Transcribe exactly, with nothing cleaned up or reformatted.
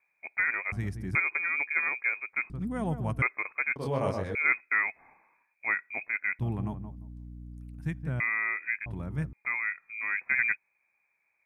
Siistiä. Niin kuin elokuvat. Suoraan siihen. Tulla, no. Sitten tulee vettä.